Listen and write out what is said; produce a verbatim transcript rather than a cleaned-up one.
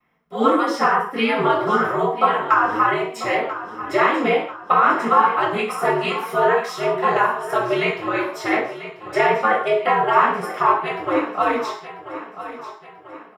पूर्व शास्त्रीय मधुर रूप पर आधारित छै, जाहिमे पाँच वा अधिक संगीत स्वरक श्रृंखला सम्मिलित होइत छै, जाहि पर एकटा राग स्थापित होइत अछि।